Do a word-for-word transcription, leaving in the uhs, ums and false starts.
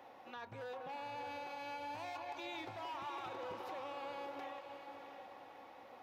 नगे की बारिशों में